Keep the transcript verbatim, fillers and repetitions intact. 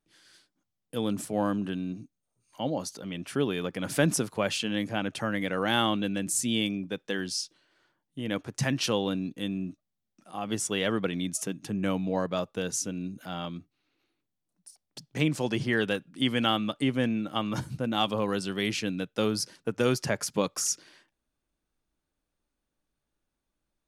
ill-informed and almost, I mean, truly like an offensive question, and kind of turning it around, and then seeing that there's, you know, potential, and in, in obviously everybody needs to to know more about this. And um, it's painful to hear that even on the, even on the, the Navajo reservation, that those that those textbooks